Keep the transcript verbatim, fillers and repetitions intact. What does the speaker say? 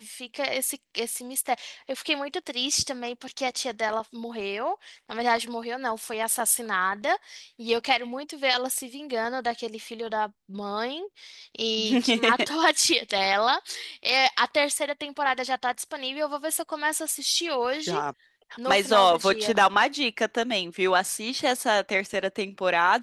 Fica esse, esse mistério. Eu fiquei muito triste também porque a tia dela morreu. Na verdade, morreu não, foi assassinada. E eu quero muito ver ela se vingando daquele filho da mãe e que matou a tia dela. É, a terceira temporada já tá disponível. Eu vou ver se eu começo a assistir hoje, Já. no Mas, final ó, do vou te dia. dar uma dica também, viu? Assiste essa terceira temporada.